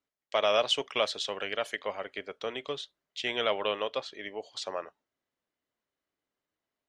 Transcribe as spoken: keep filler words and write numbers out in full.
Para dar sus clases sobre gráficos arquitectónicos, Chin elaboró notas y dibujos a mano.